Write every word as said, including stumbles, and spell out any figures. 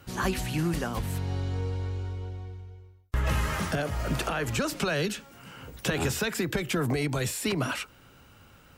Life you love. Uh, I've just played Take a Sexy Picture of Me by C MAT.